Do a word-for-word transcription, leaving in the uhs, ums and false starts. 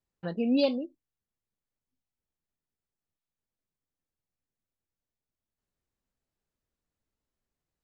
và thiên nhiên ý.